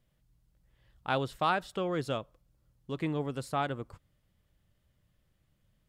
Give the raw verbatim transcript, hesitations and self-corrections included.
I was five stories up, looking over the side of a